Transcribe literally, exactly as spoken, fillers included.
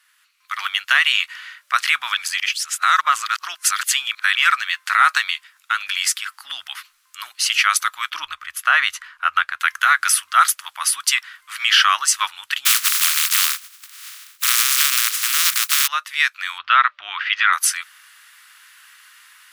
Парламентарии потребовали заручиться с артинепомерными тратами английских клубов. Ну, сейчас такое трудно представить, однако тогда государство, по сути, вмешалось во внутренний... Был ответный удар по Федерации.